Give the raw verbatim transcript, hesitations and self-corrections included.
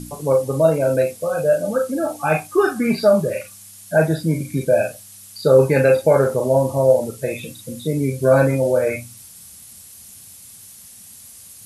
talk about the money I make by that. And I'm like, you know, I could be someday. I just need to keep at it. So again, that's part of the long haul and the patience. Continue grinding away.